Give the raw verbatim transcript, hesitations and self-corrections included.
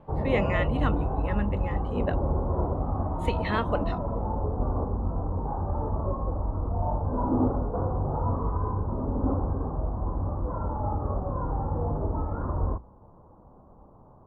คืออย่างงานที่ทำอยู่อย่างเงี้ยมันเป็นงานที่แบบสี่ห้าคนทำ